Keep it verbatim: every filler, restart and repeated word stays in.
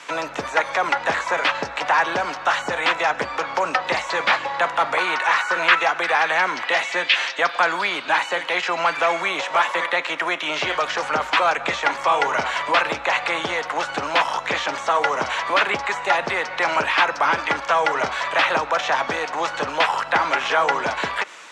انت تزكمت تخسر كي تعلمت تحسر يدي عبيد بالبن تحسب تبقى بعيد احسن يدي عبيد على الهم تحسد يبقى الويد نحسك تعيش وما تضويش بحثك تاكي تويتي نجيبك شوف الافكار كيش مفورة نوريك حكايات وسط المخ كيش مصورة نوريك استعداد تم الحرب عندي مطولة رحلة وبرشا عباد وسط المخ تعمل جولة